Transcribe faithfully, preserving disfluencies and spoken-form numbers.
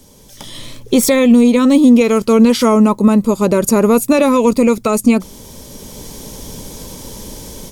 Իսրայելն ու Իրանը հինգերորդ օրն է շարունակում են փոխադարձ հարվածները, հաղորդելով տասնյակ